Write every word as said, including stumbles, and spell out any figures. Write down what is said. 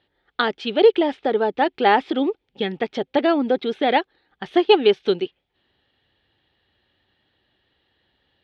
ఆ చివరి క్లాస్ తర్వాత క్లాస్ రూమ్ ఎంత చెత్తగా ఉందో చూసారా? అసహ్యం వేస్తుంది.